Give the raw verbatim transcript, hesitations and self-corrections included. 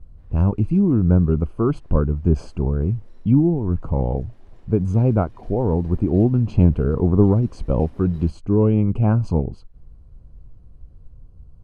Now, if you remember the first part of this story, you will recall that Zydak quarreled with the old enchanter over the right spell for destroying castles.